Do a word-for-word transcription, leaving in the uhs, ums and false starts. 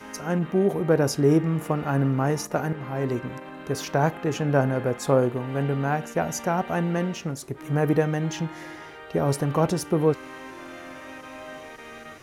Es ist ein Buch über das Leben von einem Meister, einem Heiligen. Das stärkt dich in deiner Überzeugung, wenn du merkst, ja, es gab einen Menschen, es gibt immer wieder Menschen, die aus dem Gottesbewusstsein